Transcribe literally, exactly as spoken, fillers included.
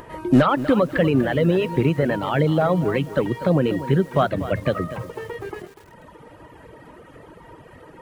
நாட்டு மக்களின் நலமே பெரிதென நாளெல்லாம் உழைத்த உத்தமனின் திருப்பாதம் பட்டதும்